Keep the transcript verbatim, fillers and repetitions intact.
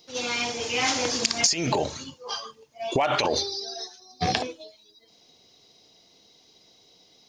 cinco, cuatro,